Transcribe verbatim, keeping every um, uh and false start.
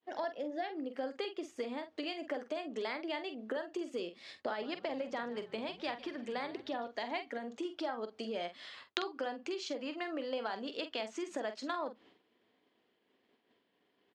और एंजाइम निकलते किससे हैं? तो ये निकलते हैं ग्लैंड यानी ग्रंथि से। तो आइए पहले जान लेते हैं कि आखिर ग्लैंड क्या होता है, ग्रंथि क्या होती है। तो ग्रंथि शरीर में मिलने वाली एक ऐसी संरचना होती है